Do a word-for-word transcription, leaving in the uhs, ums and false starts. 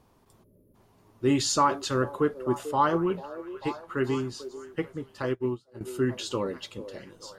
These sites are equipped with firewood, pit privies, picnic tables and food storage containers.